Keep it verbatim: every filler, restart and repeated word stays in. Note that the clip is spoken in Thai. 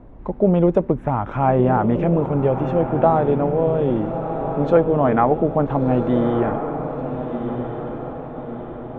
ก็กูไม่รู้จะปรึกษาใครอ่ะมีแค่มึงคนเดียวที่ช่วยกูได้เลยนะเว้ยมึงช่วยกูหน่อยนะว่ากูควรทำไงดีอ่ะ